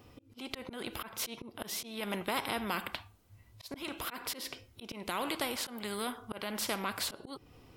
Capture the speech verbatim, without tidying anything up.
lige dykke ned i praktikken og sige, jamen hvad er magt? Sådan helt praktisk i din dagligdag som leder, hvordan ser magt så ud?